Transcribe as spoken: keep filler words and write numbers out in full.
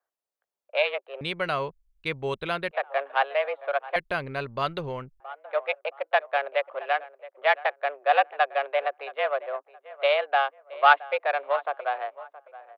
ਇਹ ਯਕੀਨੀ ਬਣਾਓ ਕਿ ਬੋਤਲਾਂ ਦੇ ਢੱਕਣ ਹਾਲੇ ਵੀ ਸੁਰੱਖਿਅਤ ਢੰਗ ਨਾਲ ਬੰਦ ਹੋਣ, ਕਿਉਂਕਿ ਇੱਕ ਢੱਕਣ ਦੇ ਖੁੱਲਣ ਜਾਂ ਢੱਕਣ ਗਲਤ ਲੱਗਣ ਦੇ ਨਤੀਜੇ ਵਜੋਂ ਤੇਲ ਦਾ ਵਾਸ਼ਪੀਕਰਨ ਹੋ ਸਕਦਾ ਹੈ।